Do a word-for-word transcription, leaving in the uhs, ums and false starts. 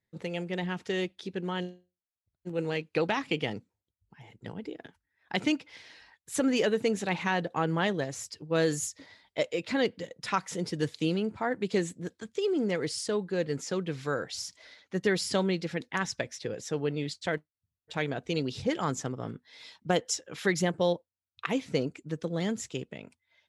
something I'm going to have to keep in mind when I go back again. I had no idea. I think some of the other things that I had on my list was, it, it kind of talks into the theming part, because the, the theming there is so good and so diverse that there's so many different aspects to it. So when you start talking about theming, we hit on some of them. But for example, I think that the landscaping,